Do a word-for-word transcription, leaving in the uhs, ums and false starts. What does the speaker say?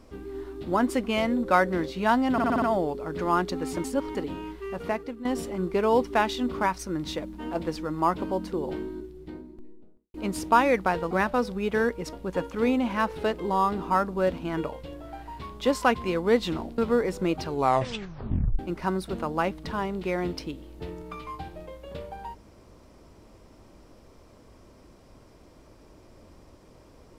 Once again, gardeners young and old are drawn to the simplicity, effectiveness, and good old-fashioned craftsmanship of this remarkable tool. Inspired by the Grandpa's weeder is with a three and a half foot long hardwood handle. Just like the original, the mover is made to last and comes with a lifetime guarantee.